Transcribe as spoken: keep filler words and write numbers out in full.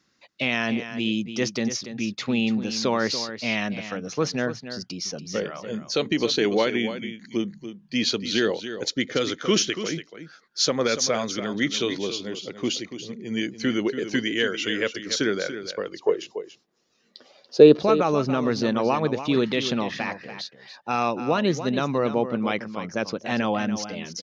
and, and the, the distance, distance between, between the source, the source and, and the furthest listener, listener is d sub zero. Right. And some people some say, people why, say, do you why do you include d sub zero? It's because, because acoustically, acoustically, some of that sound is going to reach those listeners acoustically in the, through, the, through the air, so you have to consider that as part of the equation. So you plug so you all those numbers in, along with a few additional factors. Uh, uh, one is the number of open microphones. That's what N O M stands